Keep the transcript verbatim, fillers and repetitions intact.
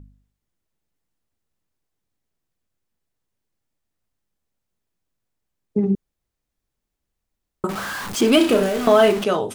Chỉ biết kiểu đấy thôi, kiểu